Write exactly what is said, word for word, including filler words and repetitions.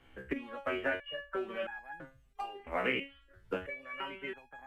estils de paisatge que ordenaven al revés, de fer una anàlisi